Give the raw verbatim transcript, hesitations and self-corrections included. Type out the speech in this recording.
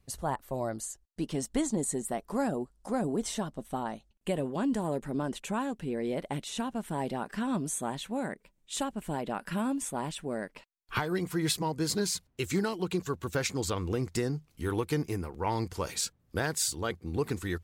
platforms. Because businesses that grow, grow with Shopify. Get a one dollar per month trial period at shopify.com slash work. Shopify.com slash work. Hiring for your small business? If you're not looking for professionals on LinkedIn, you're looking in the wrong place. That's like looking for your